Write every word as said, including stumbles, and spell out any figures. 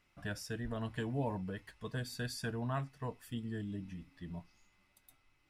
asserivano che Warbeck potesse essere un altro figlio illegittimo.